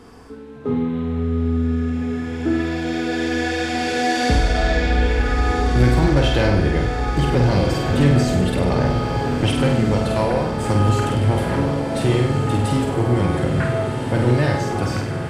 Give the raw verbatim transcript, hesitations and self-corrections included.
Willkommen bei Sternwege. Ich bin Hannes und hier bist du nicht allein. Wir sprechen über Trauer, Verlust und Hoffnung. Themen, die tief berühren können. Wenn du merkst, dass